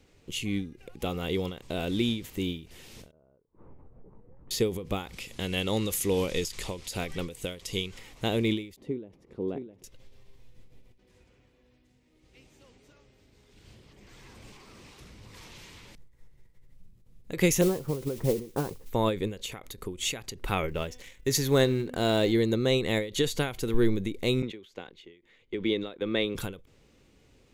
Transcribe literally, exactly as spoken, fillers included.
once you've done that, you want to uh, leave the uh, silver back, and then on the floor is cog tag number thirteen. That only leaves two left to collect. Okay, so the next one is located in Act five in the chapter called Shattered Paradise. This is when uh, you're in the main area, just after the room with the angel statue. You'll be in like the main kind of